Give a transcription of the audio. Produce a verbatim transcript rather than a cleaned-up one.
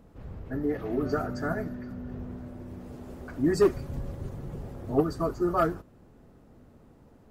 And yet always out of tank. Music. Always got to the boat.